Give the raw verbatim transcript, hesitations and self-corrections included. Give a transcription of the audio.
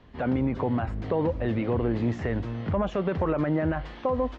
también y comas todo el vigor del ginseng. Toma shot B por la mañana todos